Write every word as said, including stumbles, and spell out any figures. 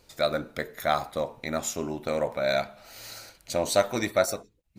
città del peccato in assoluto europea. C'è un sacco di festa.